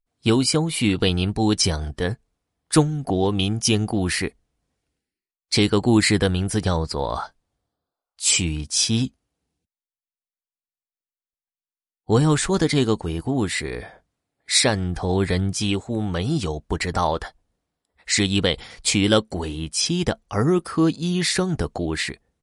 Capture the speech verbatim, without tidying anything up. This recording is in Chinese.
由肖旭为您播讲的中国民间故事。这个故事的名字叫做娶妻。我要说的这个鬼故事，汕头人几乎没有不知道的，是一位娶了鬼妻的儿科医生的故事。